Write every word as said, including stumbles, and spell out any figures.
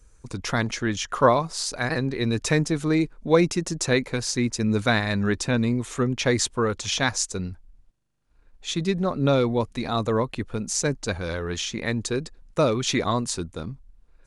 the Trantridge Cross and inattentively waited to take her seat in the van returning from Chaseborough to Shaston. She did not know what the other occupants said to her as she entered, though she answered them.